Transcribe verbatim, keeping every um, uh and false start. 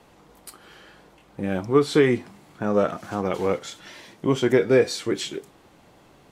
yeah, we'll see how that how that works. You also get this, which